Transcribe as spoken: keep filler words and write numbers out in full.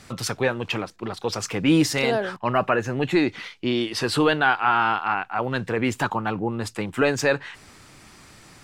pronto se cuidan mucho las, las cosas que dicen, claro, o no aparecen mucho y, y se suben a, a, a una entrevista con algún este, influencer.